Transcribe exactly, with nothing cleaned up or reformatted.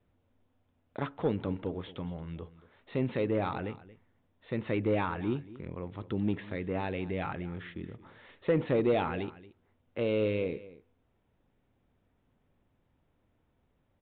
racconta un po' questo mondo, senza ideale, senza ideali, ho fatto un mix tra ideale e ideali, mi è uscito, senza ideali, e